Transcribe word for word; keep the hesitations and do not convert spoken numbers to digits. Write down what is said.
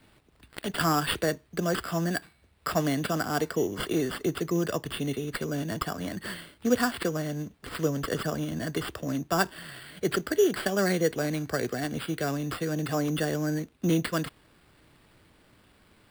it's harsh, but the most common comment on articles is it's a good opportunity to learn Italian. You would have to learn fluent Italian at this point, but it's a pretty accelerated learning program if you go into an Italian jail and need to understand